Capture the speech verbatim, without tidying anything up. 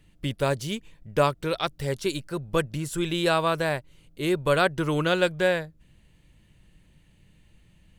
पिता जी, डाक्टर हत्थै च इक बड्डी सूई लेइयै आवा दा ऐ। एह् बड़ा डरौना लगदा ऐ।